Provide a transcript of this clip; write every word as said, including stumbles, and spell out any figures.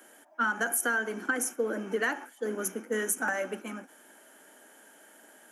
Um, that started in high school, and it actually was because I became a